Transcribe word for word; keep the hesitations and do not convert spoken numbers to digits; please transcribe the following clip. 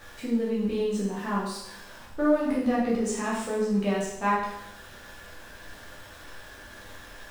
two living beings in the house, Irwin conducted his half-frozen guest back